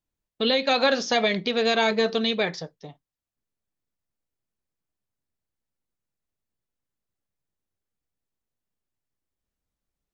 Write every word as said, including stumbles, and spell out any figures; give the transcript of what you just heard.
तो लाइक अगर सेवेंटी वगैरह आ गया तो नहीं बैठ सकते?